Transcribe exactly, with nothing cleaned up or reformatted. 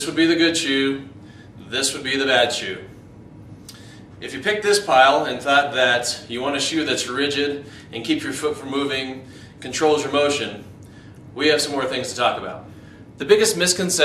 This would be the good shoe, this would be the bad shoe. If you picked this pile and thought that you want a shoe that's rigid and keeps your foot from moving, controls your motion, we have some more things to talk about. The biggest misconception